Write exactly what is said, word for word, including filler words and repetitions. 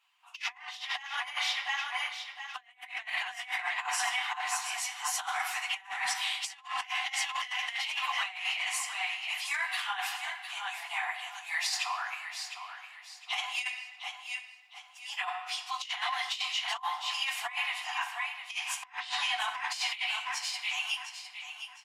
It's actually an opportunity to date.